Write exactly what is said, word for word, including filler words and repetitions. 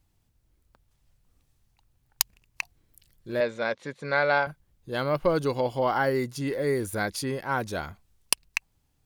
Le zãtitina la, yame ƒe dzoxɔxɔ ayi dzi eye zãti adza.